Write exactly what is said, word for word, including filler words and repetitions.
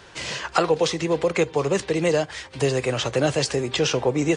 Algo positivo porque por vez primera, desde que nos atenaza este dichoso COVID